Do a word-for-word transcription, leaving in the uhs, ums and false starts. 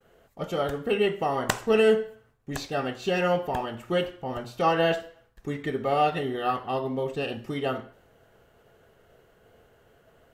Also, as a video, follow on Twitter. Please subscribe my channel, follow on Twitch, follow on Stardust. Please click the bell icon, you're all going to post it and tweet them.